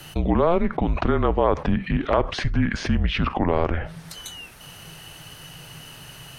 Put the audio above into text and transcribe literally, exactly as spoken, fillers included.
Angolare con tre navate e abside semicircolare.